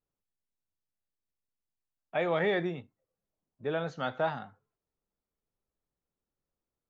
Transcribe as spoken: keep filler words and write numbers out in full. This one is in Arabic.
ايوه هي دي. دي اللي انا سمعتها.